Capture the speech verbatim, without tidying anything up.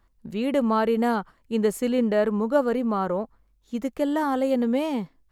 வீடு மாறினா இந்த சிலிண்டர், முகவரி மாறும். இதுக்கெல்லாம் அலையணுமே.